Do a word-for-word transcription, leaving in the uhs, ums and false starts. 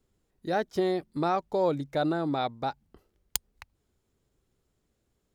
Yaceng mako likana maba.